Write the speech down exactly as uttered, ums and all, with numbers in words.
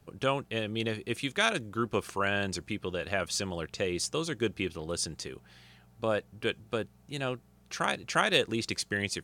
Don't, I mean, if, if you've got a group of friends or people that have similar tastes, those are good people to listen to. But, but, but you know, try, try to at least experience it